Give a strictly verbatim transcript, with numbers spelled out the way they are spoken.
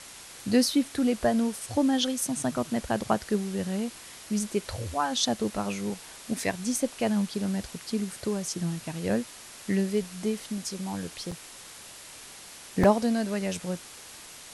de suivre tous les panneaux fromagerie cent cinquante mètres à droite que vous verrez, visiter trois châteaux par jour ou faire dix-sept câlins au kilomètre au petit louveteau assis dans la carriole, levez définitivement le pied. Lors de notre voyage breton,